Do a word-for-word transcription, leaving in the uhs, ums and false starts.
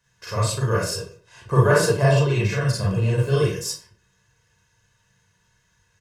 Trust Progressive. Progressive Casualty Insurance Company and Affiliates.